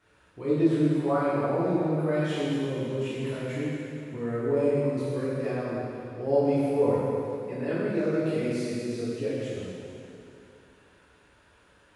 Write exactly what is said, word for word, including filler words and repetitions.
Weight is required only when crashing through a bushy country, where a way must break down all before it. In every other case, it is objectionable.